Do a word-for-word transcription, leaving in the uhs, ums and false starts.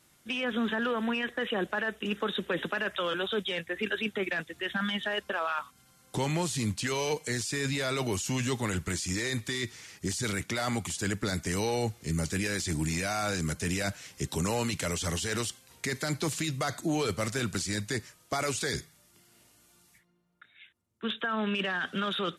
Díaz, un saludo muy especial para ti y por supuesto para todos los oyentes y los integrantes de esa mesa de trabajo. ¿Cómo sintió ese diálogo suyo con el presidente, ese reclamo que usted le planteó en materia de seguridad, en materia económica, los arroceros? ¿Qué tanto feedback hubo de parte del presidente para usted? Gustavo, mira, nosotros